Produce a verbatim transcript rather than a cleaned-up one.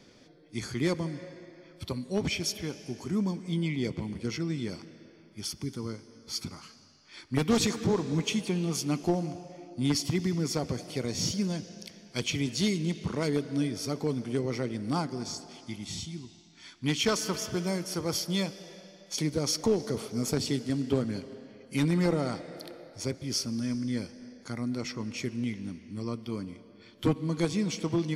и хлебом в том обществе угрюмом и нелепом, где жил и я, испытывая страх. Мне до сих пор мучительно знаком неистребимый запах керосина, очередей неправедный закон, где уважали наглость или силу. Мне часто вспоминаются во сне следы осколков на соседнем доме и номера, записанные мне карандашом чернильным на ладони. Тот магазин, что был не